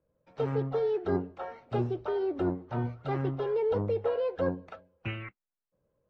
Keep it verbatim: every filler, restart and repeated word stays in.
Часики идут, часики идут, часики минуты берегут.